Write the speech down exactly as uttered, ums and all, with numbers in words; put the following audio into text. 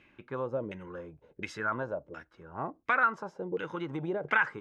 kilo za minulý, když si nám nezaplatil. Parán sa sem bude chodit vybírat prachy.